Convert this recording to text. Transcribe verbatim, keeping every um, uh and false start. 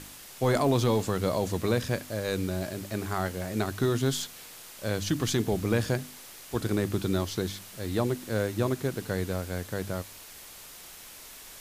hoor je alles over, uh, over beleggen en, uh, en, en, haar, uh, en haar cursus. Uh, super simpel beleggen. porterenee punt n l slash Janneke. Daar kan je daar, uh, kan je daar